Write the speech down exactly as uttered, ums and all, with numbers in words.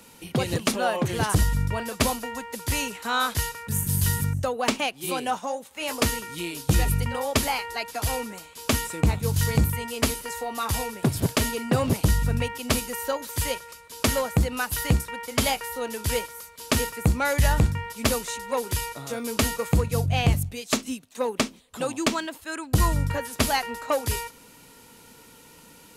What the blood clot? Wanna rumble with the B, huh? Bzz, throw a hex yeah. on the whole family. Yeah, yeah. Dressed in all black like the Omen. Have your friends singing, this is for my homie. And you know me for making niggas so sick. Lost in my six with the Lex on the wrist. If it's murder, you know she wrote it. Uh-huh. German Ruger for your ass, bitch, deep throated. Know you wanna feel the rule, cause it's platinum coated.